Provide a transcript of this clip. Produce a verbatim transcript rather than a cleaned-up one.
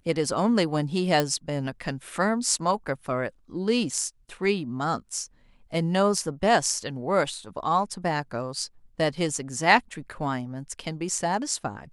It is only when he has been a confirmed smoker for at least three months and knows the best and worst of all tobaccos that his exact requirements can be satisfied.